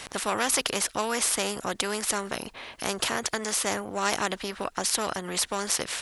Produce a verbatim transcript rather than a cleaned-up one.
The thoracic is always saying or doing something and can't understand why other people are so unresponsive.